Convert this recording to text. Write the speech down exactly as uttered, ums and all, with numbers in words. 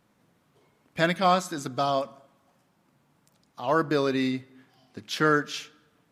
Pentecost is about our ability, the church,